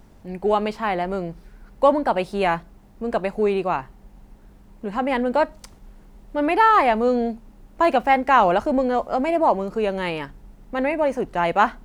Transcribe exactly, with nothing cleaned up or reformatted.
กูว่าไม่ใช่แล้วมึงกูว่ามึงกลับไปเคลียร์มึงกลับไปคุยดีกว่าหรือถ้าไม่งั้นมึงก็มันไม่ได้อ่ะมึงไปกับแฟนเก่าแล้วคือมึงเออไม่ได้บอกมึงคือยังไงอ่ะมันไม่บริสุทธิ์ใจปะ